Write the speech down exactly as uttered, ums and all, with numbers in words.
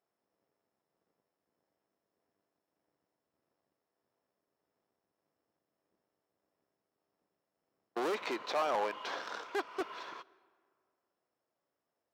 Wicked tailwind.